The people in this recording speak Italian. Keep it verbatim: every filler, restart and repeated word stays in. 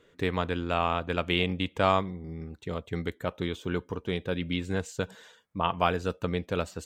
tema della, della vendita, mh, ti, ho, ti ho imbeccato io sulle opportunità di business, ma vale esattamente la stessa